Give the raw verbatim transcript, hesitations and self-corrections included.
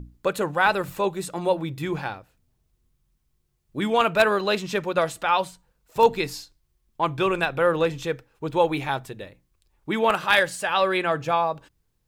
but to rather focus on what we do have. We want a better relationship with our spouse. Focus on building that better relationship with what we have today. We want a higher salary in our job.